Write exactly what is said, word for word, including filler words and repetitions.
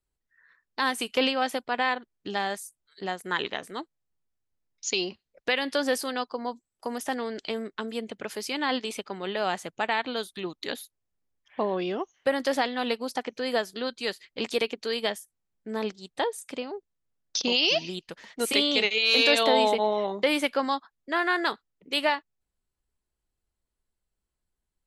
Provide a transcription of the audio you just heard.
Así que le iba a separar las, las nalgas, ¿no? Sí, Pero entonces uno como, como está en un en ambiente profesional, dice cómo le va a separar los glúteos. obvio. Pero entonces a él no le gusta que tú digas glúteos, él quiere que tú digas nalguitas, creo, o ¿Qué? culito. No te Sí, entonces te dice, creo. te dice como, no, no, no, diga